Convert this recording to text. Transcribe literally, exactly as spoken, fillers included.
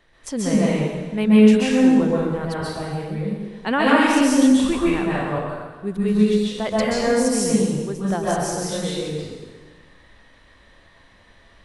Today made me tremble when pronounced by Henry, and I listened quickly at that rock, with which that terrible scene was thus associated.